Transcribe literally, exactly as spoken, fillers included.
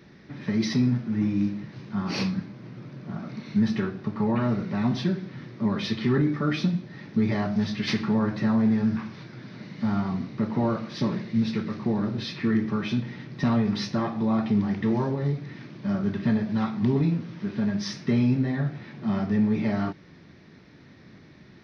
Facing the um, uh, Mister Pecora, the bouncer or security person, we have Mister Pecora telling him, um, Pecora, sorry, Mister Pecora, the security person, telling him stop blocking my doorway. Uh, the defendant not moving, the defendant staying there. Uh, then we have